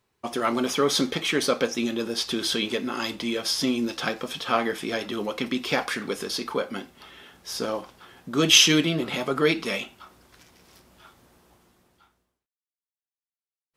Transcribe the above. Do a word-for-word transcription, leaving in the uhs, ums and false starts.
out there. I'm going to throw some pictures up at the end of this too, so you get an idea of seeing the type of photography I do and what can be captured with this equipment. So, good shooting and have a great day.